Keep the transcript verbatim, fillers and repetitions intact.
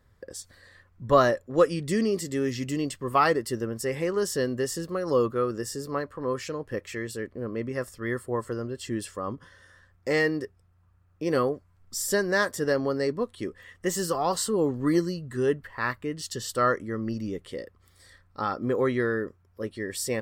this. But what you do need to do is you do need to provide it to them and say, hey, listen, this is my logo. This is my promotional pictures. Or, you know, maybe have three or four for them to choose from. And, you know, send that to them when they book you. This is also a really good package to start your media kit uh, or your, like your sample